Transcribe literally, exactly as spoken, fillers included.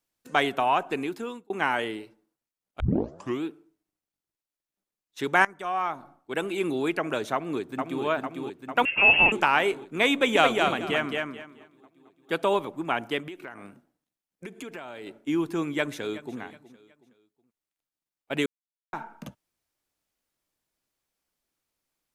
bày tỏ tình yêu thương của Ngài, sự, sự ban cho của đấng yên ngủi trong đời sống người tin Chúa, trong hiện tại ngay bây giờ, quý anh chị em, cho tôi và quý anh chị em biết rằng Đức Chúa Trời yêu thương dân sự của Ngài. Và điều